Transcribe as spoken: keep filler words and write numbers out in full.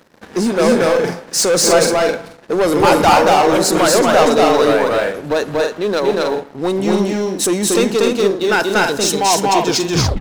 You know, you know. So it's like, like it wasn't my dollar, it was somebody else's dollar. Right, right. But but you know, you know, when you, when you so you so thinking, you're not thinking small, but you're just